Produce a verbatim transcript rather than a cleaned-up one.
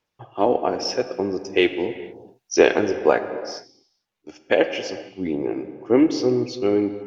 How I sat on the table, there in the blackness, with patches of green and crimson showing